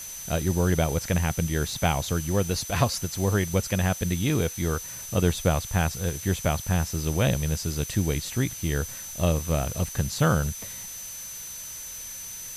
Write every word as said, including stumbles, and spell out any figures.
Uh, you're worried about what's going to happen to your spouse, or you're the spouse that's worried what's going to happen to you if your other spouse pass, uh, if your spouse passes away. I mean, this is a two-way street here of uh, of concern.